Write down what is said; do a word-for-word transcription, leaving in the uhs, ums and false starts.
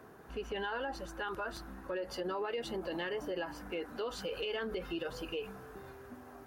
Aficionado a las estampas, coleccionó varios centenares de las que doce eran de Hiroshige.